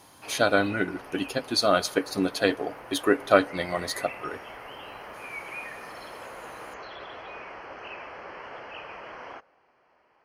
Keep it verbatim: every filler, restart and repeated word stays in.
Shadow moved, but he kept his eyes fixed on the table, his grip tightening on his cutlery.